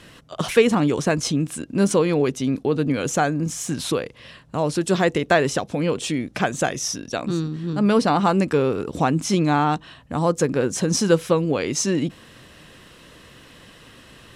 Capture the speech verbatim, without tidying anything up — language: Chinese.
非常友善亲子。那时候因为我已经我的女儿三四岁，然后所以就还得带着小朋友去看赛事这样子。嗯嗯、那没有想到他那个环境啊，然后整个城市的氛围是一